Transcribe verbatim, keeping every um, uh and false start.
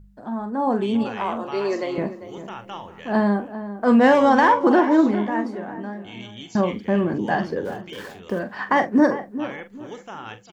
哦，那我离你哦，我离你有点远。嗯嗯呃，没有没有，南安普顿很有名的大学啊，那很有很有名的大学的。对，哎，那